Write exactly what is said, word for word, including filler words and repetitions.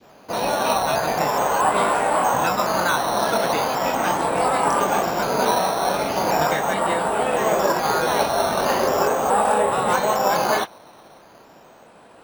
Salamat muna. Okay, thank you.